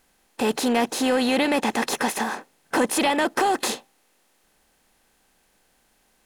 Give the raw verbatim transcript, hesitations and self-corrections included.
敵が気を緩めた時こそこちらの好機。